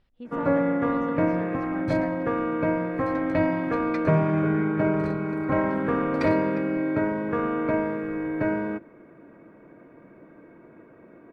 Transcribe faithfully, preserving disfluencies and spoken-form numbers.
He sounds like the rules of the service were